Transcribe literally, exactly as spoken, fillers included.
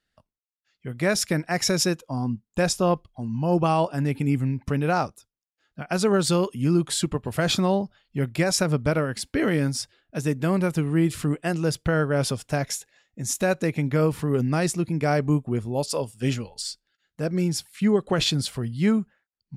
Your guests can access it on desktop, on mobile, and they can even print it out. Now, as a result, you look super professional. Your guests have a better experience as they don't have to read through endless paragraphs of text. Instead, they can go through a nice looking guidebook with lots of visuals. That means fewer questions for you,